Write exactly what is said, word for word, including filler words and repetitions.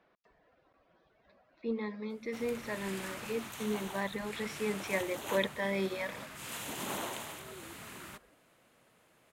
Finalmente se instaló en Madrid, en el barrio residencial de Puerta de Hierro.